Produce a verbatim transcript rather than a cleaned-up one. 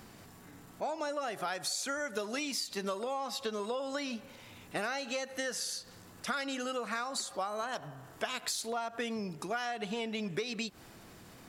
All my life, I've served the least and the lost and the lowly, and I get this tiny little house while that backslapping, glad-handing baby